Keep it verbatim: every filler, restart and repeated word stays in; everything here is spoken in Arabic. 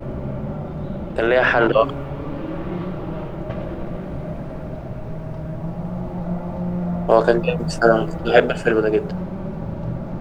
كان ليها حل اه. هو كان جامد فعلا، كنت بحب الفيلم ده جدا.